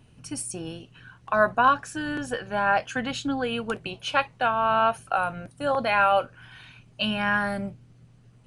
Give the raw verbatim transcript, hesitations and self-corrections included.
to see are boxes that traditionally would be checked off, um, filled out, and